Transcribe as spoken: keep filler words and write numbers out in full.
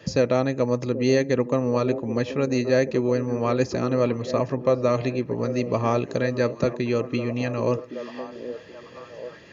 से हटाने का मतलब यह है कि रुकन ममालिक को मशवरा दिया जाए कि वो इन ममालिक से आने वाले मुसाफिरों पर दाखिले की पाबंदी बहाल करें जब तक यूरोपीय यूनियन और